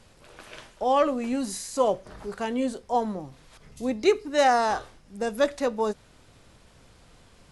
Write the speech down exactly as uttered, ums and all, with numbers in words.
or we use soap. We can use Omo. We dip the, the vegetables